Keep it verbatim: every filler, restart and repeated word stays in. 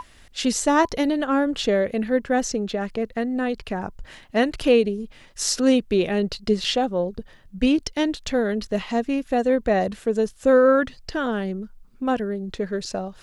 She sat in an armchair in her dressing jacket and nightcap, and Katy, sleepy and dishevelled, beat and turned the heavy feather bed for the third time, muttering to herself.